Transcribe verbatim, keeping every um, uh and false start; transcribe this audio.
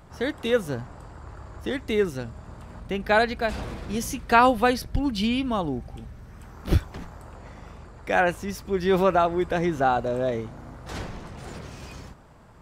Certeza. Certeza. Tem cara de carro. E esse carro vai explodir, maluco. Cara, se explodir eu vou dar muita risada, velho.